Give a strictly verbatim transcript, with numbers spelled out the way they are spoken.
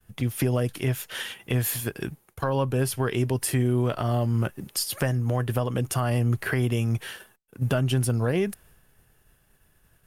do you feel like if if Pearl Abyss were able to um, spend more development time creating dungeons and raids?